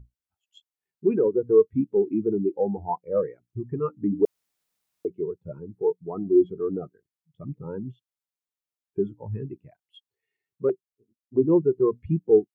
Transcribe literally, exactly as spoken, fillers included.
We know that there are people even in the Omaha area who cannot be with at regular time for one reason or another, sometimes physical handicaps. But we know that there are people